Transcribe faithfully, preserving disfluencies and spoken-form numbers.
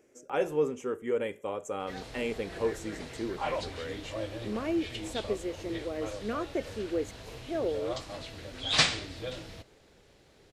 I just wasn't sure if you had any thoughts on anything post-season two with Michael Bray. My supposition was not that he was killed,